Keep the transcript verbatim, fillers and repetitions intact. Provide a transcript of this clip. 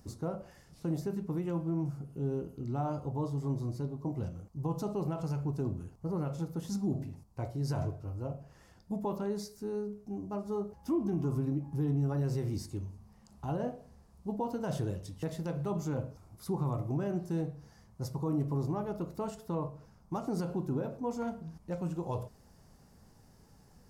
to niestety powiedziałbym y, dla obozu rządzącego komplement. Bo co to oznacza zakłute łby? No to znaczy, że ktoś jest głupi. Taki jest zarzut, prawda? Głupota jest y, bardzo trudnym do wyeliminowania zjawiskiem, ale głupotę da się leczyć. Jak się tak dobrze wsłucha w argumenty, na spokojnie porozmawia, to ktoś, kto ma ten zakłuty łeb, może jakoś go odkryć.